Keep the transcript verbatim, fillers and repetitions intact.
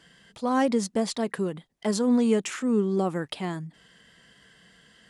Plied as best I could, as only a true lover can.